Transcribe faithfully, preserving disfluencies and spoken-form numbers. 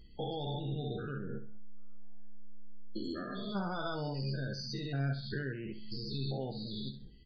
That's not how that will make sense. It has very simple.